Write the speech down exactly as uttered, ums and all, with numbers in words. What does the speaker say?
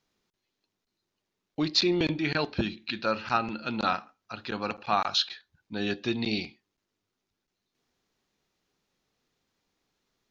Wyt ti'n mynd i helpu gyda'r rhan yna ar gyfer y Pasg, neu ydyn ni?